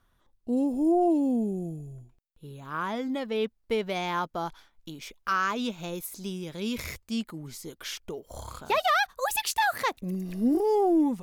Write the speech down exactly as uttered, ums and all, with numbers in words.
Uhu, in allen Wettbewerben ist ein Häsli richtig rausgestochen. Ja, ja, rausgestochen! Uhu,